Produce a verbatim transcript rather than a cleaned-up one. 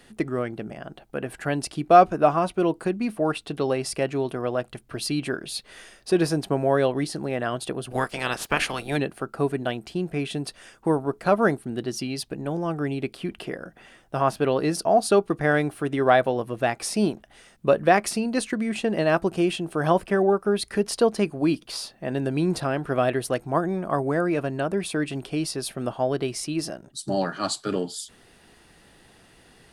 the growing demand, but if trends keep up, the hospital could be forced to delay scheduled or elective procedures. Citizens Memorial recently announced it was working on a special unit for covid nineteen patients who are recovering from the disease but no longer need acute care. The hospital is also preparing for the arrival of a vaccine, but vaccine distribution and application for healthcare workers could still take weeks, and in the meantime, providers like Martin are wary of another surge in cases from the holiday season. Smaller hospitals